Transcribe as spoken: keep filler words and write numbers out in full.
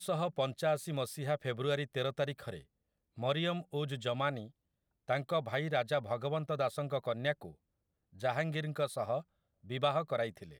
ଶହ ପଞ୍ଚାଶି ମସିହା ଫେବୃଆରୀ ତେର ତାରିଖରେ ମରିୟମ୍ ଉଜ୍ ଜମାନୀ ତାଙ୍କ ଭାଇ ରାଜା ଭଗବନ୍ତ ଦାସଙ୍କ କନ୍ୟାକୁ ଜାହାଙ୍ଗୀର୍‌ଙ୍କ ସହ ବିବାହ କରାଇଥିଲେ ।